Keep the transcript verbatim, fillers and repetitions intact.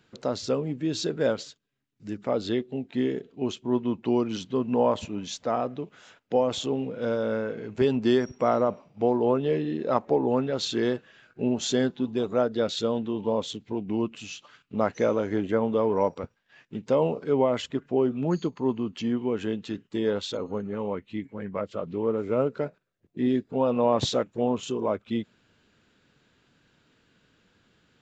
exportação e vice-versa, de fazer com que os produtores do nosso estado possam é, vender para a Polônia e a Polônia ser um centro de radiação dos nossos produtos naquela região da Europa. Então, eu acho que foi muito produtivo a gente ter essa reunião aqui com a embaixadora Janka e com a nossa cônsul aqui.